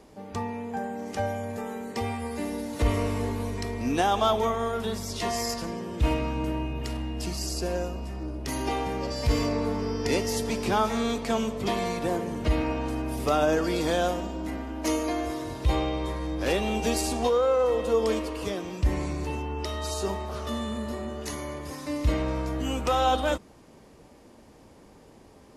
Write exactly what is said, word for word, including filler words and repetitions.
Now my world is just an empty cell. It's become complete and fiery hell. In this world, oh, it can be so cruel. But when